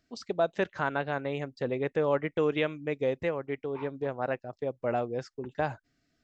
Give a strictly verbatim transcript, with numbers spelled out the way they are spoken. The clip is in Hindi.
उसके बाद फिर खाना खाने ही हम चले गए थे, ऑडिटोरियम में गए थे। ऑडिटोरियम भी हमारा काफी अब बड़ा हो गया स्कूल का।